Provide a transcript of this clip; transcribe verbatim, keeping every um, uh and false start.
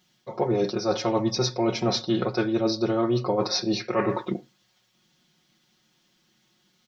Opověď začalo více společností otevírat zdrojový kód svých produktů.